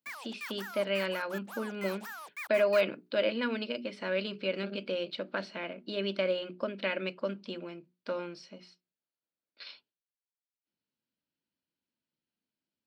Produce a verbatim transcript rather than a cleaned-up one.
Sí, sí, te regalaba un pulmón, pero bueno, tú eres la única que sabe el infierno que te he hecho pasar y evitaré encontrarme contigo entonces.